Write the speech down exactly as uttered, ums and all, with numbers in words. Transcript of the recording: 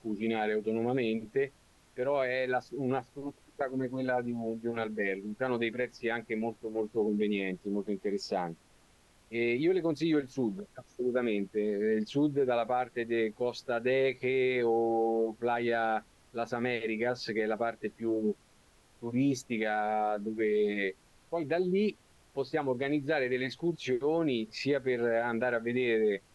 cucinare autonomamente, però è la- una struttura come quella di un, di un albergo, hanno dei prezzi anche molto, molto convenienti, molto interessanti. E io le consiglio il sud, assolutamente. Eh, Il sud dalla parte di Costa Deche o Playa Las Americas, che è la parte più turistica, dove poi da lì possiamo organizzare delle escursioni sia per andare a vedere